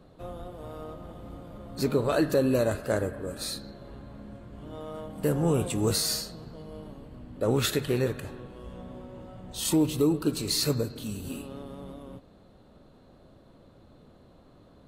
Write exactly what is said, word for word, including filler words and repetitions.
ځکه خو هلته الله راښکاره کړو هر څه دا مه وایه چې وس دا وس ټکی لر کړه سوچ ده وکړه چې څه به کېږي